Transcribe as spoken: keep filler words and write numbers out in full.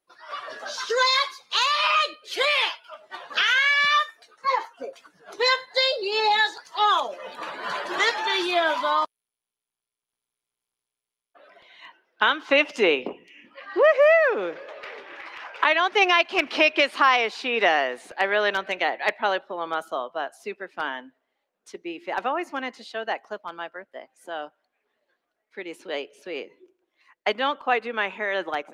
Stretch and kick. I'm fifty. fifty years old. fifty years old. I'm fifty. Woohoo! I don't think I can kick as high as she does. I really don't think I'd, I'd probably pull a muscle, but super fun to be fit. I've always wanted to show that clip on my birthday, so pretty sweet, sweet. I don't quite do my hair like